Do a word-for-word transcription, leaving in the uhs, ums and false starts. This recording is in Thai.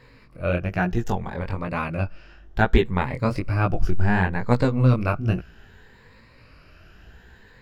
เออในการที่ส่งหมายมาธรรมดาเนอะถ้าปิดหมายก็สิบห้าบวกสิบห้านะก็ต้องเริ่มนับหนึ่ง